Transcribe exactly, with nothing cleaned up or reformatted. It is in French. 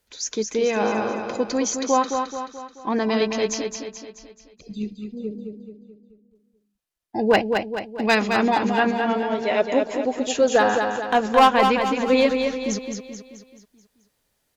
tout ce qui était euh, proto-histoire en Amérique latine. Du Ouais, ouais, ouais, ouais, vraiment, vraiment, vraiment. Il y a beaucoup, beaucoup de choses à, à voir, à découvrir. Ils ont, ils ont,